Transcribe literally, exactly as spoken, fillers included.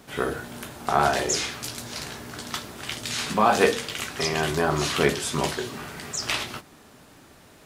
Sure. I bought it and now I'm afraid to smoke it.